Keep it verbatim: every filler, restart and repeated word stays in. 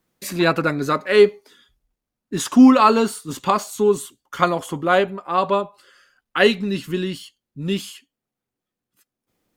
Die hat er dann gesagt, ey, ist cool alles, das passt so, es kann auch so bleiben, aber eigentlich will ich nicht